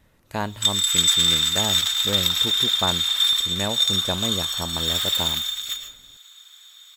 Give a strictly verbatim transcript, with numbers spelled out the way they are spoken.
การทำสิ่งสิ่งหนึ่งได้ด้วยทุกๆวันถึงแม้ว่าคุณจะไม่อยากทำมันแล้วก็ตาม